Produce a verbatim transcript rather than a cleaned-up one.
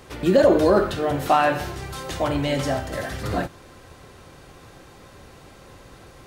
You got to work to run five twenty mids out there. Mm-hmm. Like,